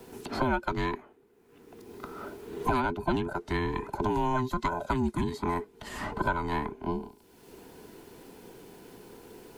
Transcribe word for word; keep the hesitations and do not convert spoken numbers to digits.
その中で、親がどこにいるかって子供にとっては分かりにくいですね。だからね、うん